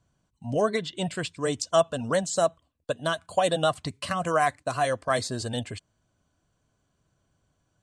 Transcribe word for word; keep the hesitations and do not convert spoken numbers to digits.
Mortgage interest rates up and rents up, but not quite enough to counteract the higher prices and interest.